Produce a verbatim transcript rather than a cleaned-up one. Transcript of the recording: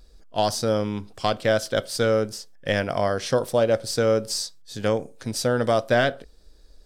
awesome podcast episodes and our short flight episodes. So don't concern about that.